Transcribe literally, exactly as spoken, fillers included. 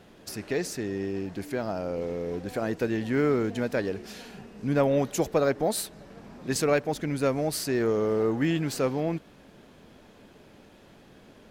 ces caisses et de faire, euh, de faire un état des lieux euh, du matériel. Nous n'avons toujours pas de réponse. Les seules réponses que nous avons, c'est euh, oui, nous savons.